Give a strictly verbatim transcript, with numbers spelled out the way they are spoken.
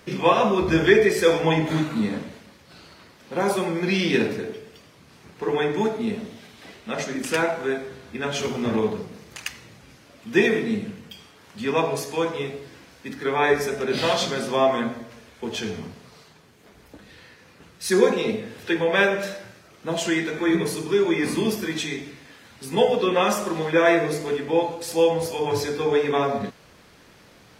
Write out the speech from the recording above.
І вам дивитися в майбутнє. Разом мріяти про майбутнє нашої церкви і нашого народу. Дивні діла Господні відкриваються перед нашими з вами очима. Сьогодні, в той момент нашої такої особливої зустрічі, знову до нас промовляє Господь Бог словом свого святого Євангелія.